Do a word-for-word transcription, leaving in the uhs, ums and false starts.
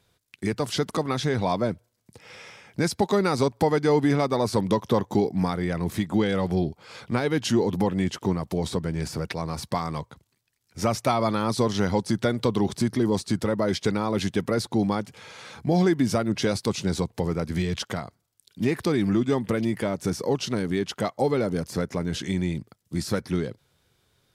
Je to všetko v našej hlave? Nespokojná s odpoveďou vyhľadala som doktorku Marianu Figuerovú, najväčšiu odborníčku na pôsobenie svetla na spánok. Zastáva názor, že hoci tento druh citlivosti treba ešte náležite preskúmať, mohli by za ňu čiastočne zodpovedať viečka. Niektorým ľuďom preniká cez očné viečka oveľa viac svetla než iným, vysvetľuje.